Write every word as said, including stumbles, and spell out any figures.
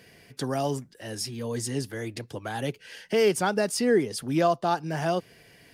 Darrell, as he always is, very diplomatic. Hey, it's not that serious. We all thought in the health